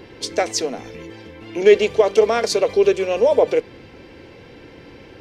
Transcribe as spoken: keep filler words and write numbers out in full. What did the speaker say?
stazionari. Lunedì quattro marzo la coda di una nuova